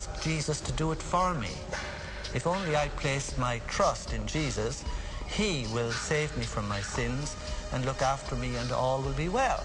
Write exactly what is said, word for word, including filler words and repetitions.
Jesus to do it for me. If only I place my trust in Jesus, he will save me from my sins and look after me, and all will be well.